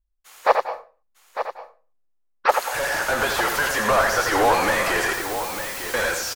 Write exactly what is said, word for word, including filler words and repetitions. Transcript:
I bet you fifty bucks that you won't make it.